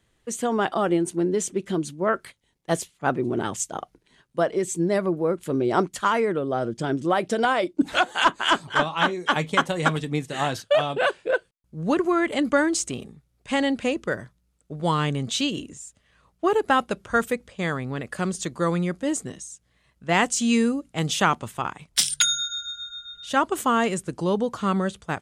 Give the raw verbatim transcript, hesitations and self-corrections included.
I always tell my audience, when this becomes work, that's probably when I'll stop. But it's never worked for me. I'm tired a lot of times, like tonight. Well, I, I can't tell you how much it means to us. Um, Woodward and Bernstein, pen and paper, wine and cheese. What about the perfect pairing when it comes to growing your business? That's you and Shopify. Shopify is the global commerce platform